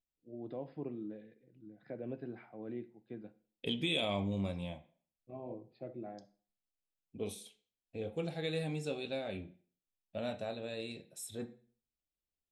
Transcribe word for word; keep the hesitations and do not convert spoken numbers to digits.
وتوفر ال- الخدمات اللي حواليك وكده. البيئة عموما يعني. اه، بشكل عام. بص، هي كل حاجة ليها ميزة وليها عيوب. فأنا تعالى بقى إيه أسرد